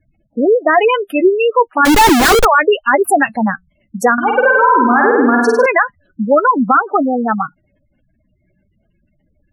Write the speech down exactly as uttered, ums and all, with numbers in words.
ᱤᱧ ᱫᱟᱲᱮᱭᱟᱱ ᱠᱤᱨᱤᱧᱤᱭᱟᱹ ᱠᱚ ᱯᱟᱸᱡᱟ ᱧᱟᱢ ᱫᱚ ᱟᱹᱰᱤ ᱟᱹᱲᱤᱥᱟᱱᱟᱜ ᱠᱟᱱᱟ, ᱡᱟᱦᱟᱸᱭ ᱫᱚ ᱱᱚᱣᱟ ᱢᱟᱨᱮ ᱢᱟᱪᱮᱫ ᱨᱮᱱᱟᱜ ᱜᱚᱱᱚᱝ ᱵᱟᱝᱠᱚ ᱧᱮᱞ ᱧᱟᱢᱟ।